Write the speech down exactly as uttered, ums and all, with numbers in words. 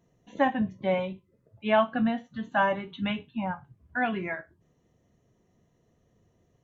The seventh day, the alchemists decided to make camp earlier.